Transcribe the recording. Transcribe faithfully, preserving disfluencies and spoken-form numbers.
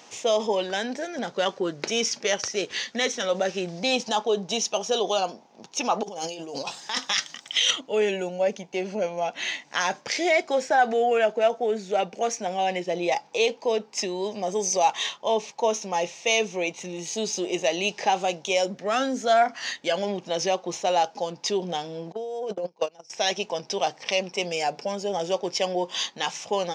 so Hollande na ko ya ko disperser net na lobaki dis na ko disperser le roi ti maboko na ngilongo oh elongo qui était vraiment après que ça bon la ko ya ko zwa brosse na nga ezali ya Eco Tool na so of course my favorite lisusu ezali CoverGirl bronzer yango mutu na zo ya ko sala contour na ngo donc on a sala ki contour à crème te mais ya bronzer na zo ko tiango na front na